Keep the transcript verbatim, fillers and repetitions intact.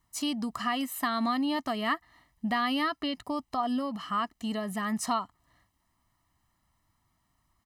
पछि दुखाइ सामान्यतया दायाँ पेटको तल्लो भागतिर जान्छ।